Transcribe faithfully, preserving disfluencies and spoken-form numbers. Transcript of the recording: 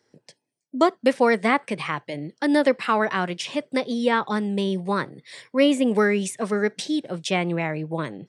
But before that could happen, another power outage hit N A I A on May first, raising worries of a repeat of January first.